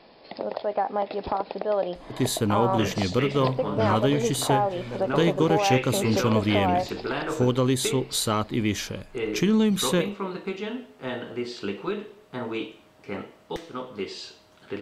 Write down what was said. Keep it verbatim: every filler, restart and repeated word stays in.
It looks like that might be a possibility. Ti se na obližnje brdo, nadajući se da ih gore čeka sunčano vrijeme. Hodali su sat i više. Činilo im se